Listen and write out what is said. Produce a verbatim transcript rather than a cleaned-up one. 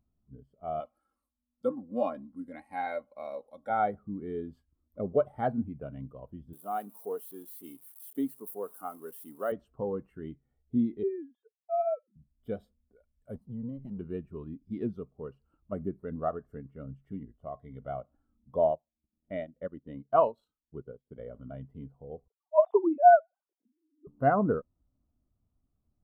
this. Uh, number one, we're going to have uh, a guy who is, uh, what hasn't he done in golf? He's designed courses. He speaks before Congress. He writes poetry. He is uh, just a unique individual. He, he is, of course, my good friend Robert Trent Jones Junior talking about golf and everything else with us today on the nineteenth hole. Also, we have the founder